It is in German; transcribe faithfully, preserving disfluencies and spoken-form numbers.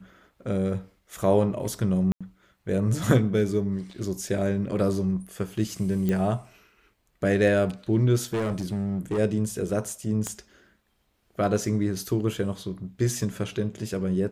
äh, Frauen ausgenommen werden sollen bei so einem sozialen oder so einem verpflichtenden Jahr. Bei der Bundeswehr und diesem Wehrdienst, Ersatzdienst war das irgendwie historisch ja noch so ein bisschen verständlich, aber jetzt